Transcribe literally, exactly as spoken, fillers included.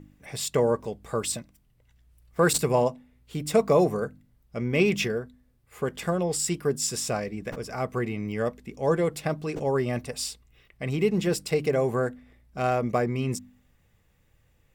historical person. First of all, he took over a major fraternal secret society that was operating in Europe, the Ordo Templi Orientis. And he didn't just take it over um, by means